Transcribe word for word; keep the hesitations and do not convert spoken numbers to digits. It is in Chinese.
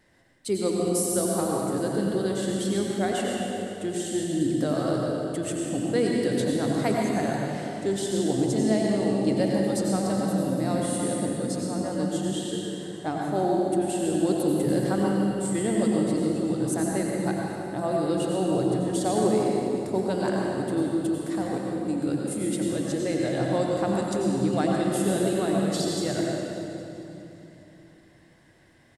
这个公司的话，我觉得更多的是 peer pressure， 就是你的就是同辈的成长太快了。就是我们现在因为也在探索新方向，所以我们要学很多新方向的知识。然后就是我总觉得他们学任何东西都是我的三倍快。然后有的时候我就是稍微偷个懒，我就就看我那个剧什么之类的，然后他们就已经完全去了另外一个世界了。